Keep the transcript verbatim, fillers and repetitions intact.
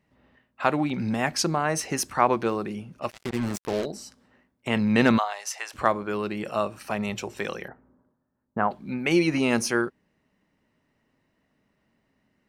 How do we maximize his probability of hitting his goals and minimize his probability of financial failure? Now, maybe the answer